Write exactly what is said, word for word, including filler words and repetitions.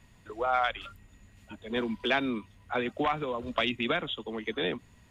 lugar y, y tener un plan adecuado a un país diverso como el que tenemos.